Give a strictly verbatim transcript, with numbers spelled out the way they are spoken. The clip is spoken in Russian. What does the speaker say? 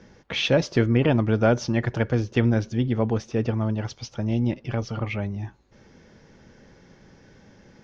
К счастью, в мире наблюдаются некоторые позитивные сдвиги в области ядерного нераспространения и разоружения.